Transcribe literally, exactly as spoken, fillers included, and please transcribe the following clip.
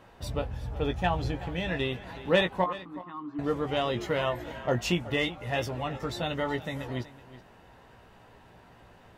But for the Kalamazoo community, right across the Kalamazoo River Valley Trail, our cheap date has a one percent of everything that we